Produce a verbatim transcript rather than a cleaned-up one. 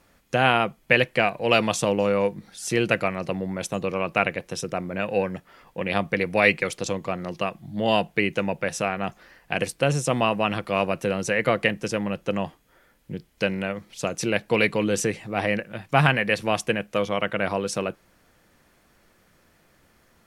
Tämä pelkkä olemassaolo jo siltä kannalta mun mielestä on todella tärkeää, että se tämmöinen on, on ihan pelin vaikeustason kannalta. Mua piitemapesänä ärsyttää se sama vanha kaava, että on se eka kenttä semmoinen, että no nyt sait sille kolikollesi vähän, vähän edes vastinetta, jos Arcaden hallissa olet